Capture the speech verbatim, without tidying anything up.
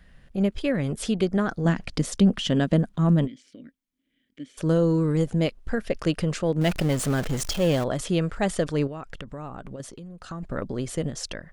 In appearance he did not lack distinction of an ominous sort. The slow, rhythmic, perfectly controlled mechanism of his tail as he impressively walked abroad was incomparably sinister.